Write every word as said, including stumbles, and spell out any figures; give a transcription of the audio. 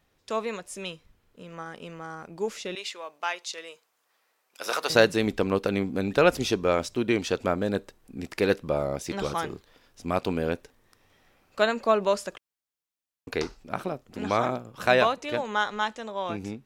טוב עם עצמי, עם, ה, עם הגוף שלי שהוא הבית שלי. אז איך את עושה את זה עם מתאמנות? אני, אני מתאר לעצמי שבסטודיו שאת מאמנת נתקלת בסיטואציה נכון. הזאת. אז מה את אומרת? קודם כל בואו סתכלו. אוקיי, אחלה. דוגמה נכון. חיה. בואו תראו כן? מה, מה אתן רואות. Mm-hmm.